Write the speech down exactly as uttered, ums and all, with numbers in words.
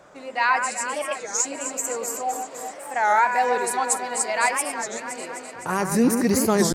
de repetirem o seu som para Belo Horizonte, Minas Gerais e Rio de Janeiro. As inscrições